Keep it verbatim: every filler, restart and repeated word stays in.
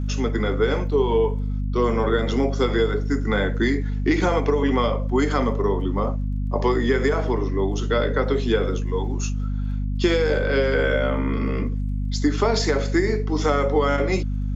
με την ΕΔΕΜ, το, τον οργανισμό που θα διαδεχτεί την ΑΕΠ. Είχαμε πρόβλημα που είχαμε πρόβλημα από, για διάφορους λόγους, εκατό χιλιάδες λόγους. Και ε, στη φάση αυτή που, θα, που ανοίγει